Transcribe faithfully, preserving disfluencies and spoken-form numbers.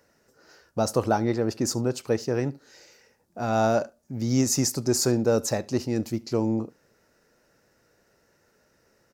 Warst auch lange, glaube ich, Gesundheitssprecherin. Äh, wie siehst du das so in der zeitlichen Entwicklung?